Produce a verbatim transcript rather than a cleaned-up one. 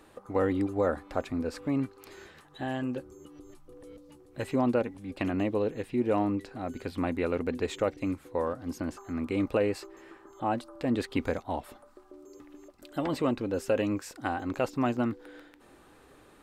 where you were touching the screen. And if you want that, you can enable it. If you don't, uh, because it might be a little bit distracting, for instance in the gameplays, uh, then just keep it off. And once you went through the settings uh, and customize them,